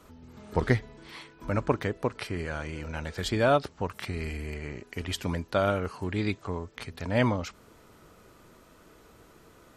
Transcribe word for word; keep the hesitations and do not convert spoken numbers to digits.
¿Por qué? Bueno, ¿por qué? Porque hay una necesidad, porque el instrumental jurídico que tenemos